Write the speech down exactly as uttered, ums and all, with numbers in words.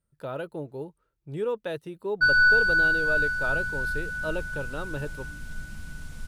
कारकों को न्यूरोपैथी को बदतर बनाने वाले कारकों से अलग करना महत्व